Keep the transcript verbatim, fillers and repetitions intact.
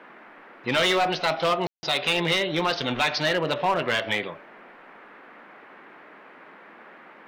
You know you haven't stopped talking since I came here? You must have been vaccinated with a phonograph needle.